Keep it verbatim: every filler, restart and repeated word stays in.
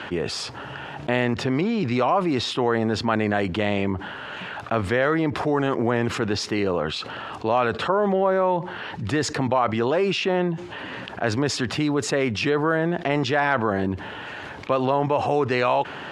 Yes. And to me, the obvious story in this Monday night game, a very important win for the Steelers. A lot of turmoil, discombobulation, as Mister T would say, gibbering and jabbering. But lo and behold, they all